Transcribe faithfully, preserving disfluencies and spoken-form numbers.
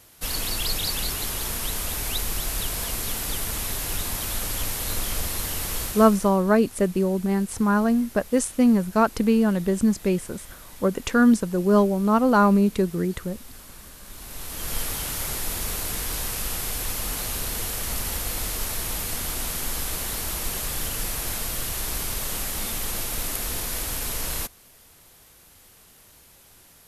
"Love's all right," said the old man, smiling, "but this thing has got to be on a business basis, or the terms of the will will not allow me to agree to it."